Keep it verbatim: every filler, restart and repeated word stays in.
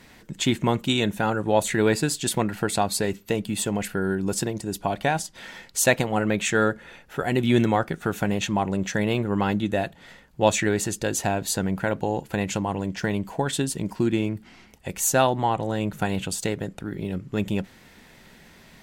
The Chief Monkey and founder of Wall Street Oasis. Just wanted to first off say thank you so much for listening to this podcast. Second, want to make sure for any of you in the market for financial modeling training, remind you that Wall Street Oasis does have some incredible financial modeling training courses, including Excel modeling, financial statement through, you know, linking up